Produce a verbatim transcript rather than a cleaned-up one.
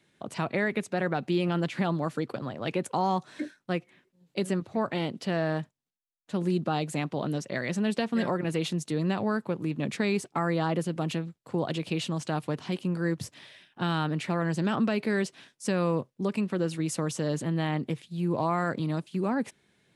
It's how Eric gets better about being on the trail more frequently. Like it's all like, it's important to, to lead by example in those areas. And there's definitely yeah. organizations doing that work with Leave No Trace. R E I does a bunch of cool educational stuff with hiking groups um, and trail runners and mountain bikers. So looking for those resources. And then if you are, you know, if you are